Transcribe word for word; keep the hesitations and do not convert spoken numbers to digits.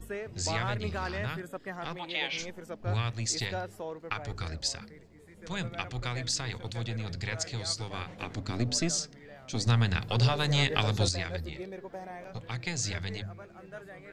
से बाहर निकाले, फिर सबके हाथ में ये देखेंगे, फिर सबका इसका सौ रुपए apokalypsa. Pojem apokalypsa je odvodený od gréckeho slova apokalypsis, čo znamená odhalenie alebo zjavenie. To aké zjavenie